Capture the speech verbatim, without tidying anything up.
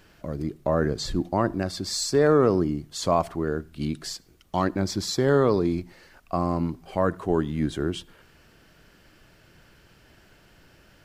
are the artists who aren't necessarily software geeks, aren't necessarily um, hardcore users.